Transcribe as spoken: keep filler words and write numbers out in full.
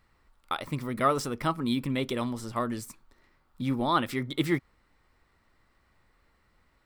I think regardless of the company, you can make it almost as hard as you want. If you're if you're